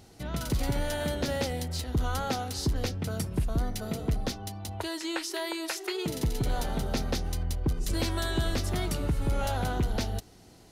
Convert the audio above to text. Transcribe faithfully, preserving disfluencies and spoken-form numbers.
Can't let your heart slip up and fumble, cause you say you still love. See my love take you for a ride.